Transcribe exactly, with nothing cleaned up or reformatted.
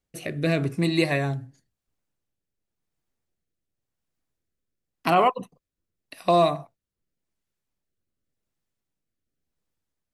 بتحبها بتميل ليها يعني. انا برضه. اه.